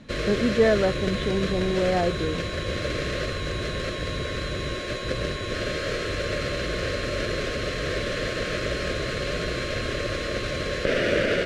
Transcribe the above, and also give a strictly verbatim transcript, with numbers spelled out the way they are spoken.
Don't you dare let them change any way I do.